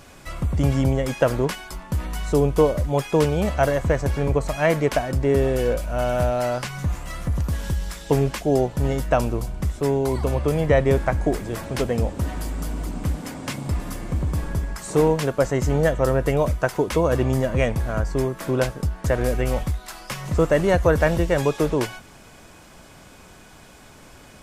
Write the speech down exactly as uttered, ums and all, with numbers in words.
tinggi minyak hitam tu. So untuk motor ni R F S seratus lima puluh i dia tak ada uh, pengukur minyak hitam tu. So untuk motor ni dia ada takuk je untuk tengok. So lepas saya isi minyak, korang boleh tengok takuk tu ada minyak kan. ha, So itulah cara nak tengok. So tadi aku ada tanda kan botol tu.